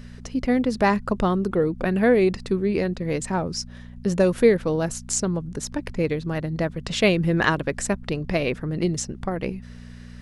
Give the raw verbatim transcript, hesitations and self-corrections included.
He turned his back upon the group and hurried to re-enter his house, as though fearful lest some of the spectators might endeavour to shame him out of accepting pay from an innocent party.